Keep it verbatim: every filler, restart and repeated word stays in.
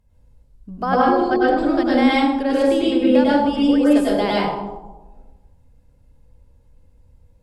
बालू अत्थरू कन्नै crusty buildup भी होई सकदा है।